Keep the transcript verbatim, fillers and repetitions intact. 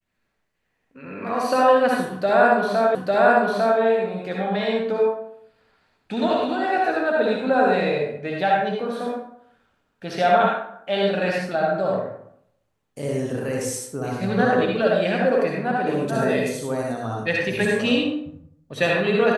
No saben asustar, no saben, no saben en qué momento. ¿Tú no, tú no llegaste a ver una película de, de Jack Nicholson que se llama El Resplandor? El Es una Resplandor. película vieja, pero que es una película Concha, me de, suena, de mano. Me Stephen suena. King. O sea, es un libro de